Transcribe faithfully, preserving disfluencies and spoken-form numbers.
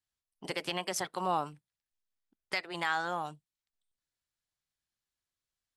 de que tiene que ser como terminado